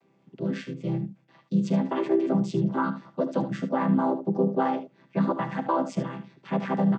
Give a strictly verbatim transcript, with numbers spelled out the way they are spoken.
多时间。以前发生这种情况，我总是乖猫不够乖，然后把它抱起来，拍它的脑